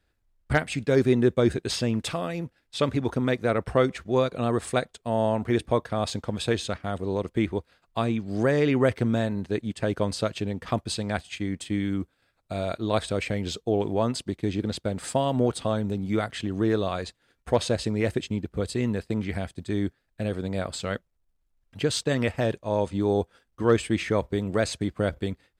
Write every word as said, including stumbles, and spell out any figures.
Perhaps you dove into both at the same time. Some people can make that approach work, and I reflect on previous podcasts and conversations I have with a lot of people. I rarely recommend that you take on such an encompassing attitude to uh, lifestyle changes all at once, because you're going to spend far more time than you actually realize processing the efforts you need to put in, the things you have to do, and everything else, right? Just staying ahead of your grocery shopping, recipe prepping,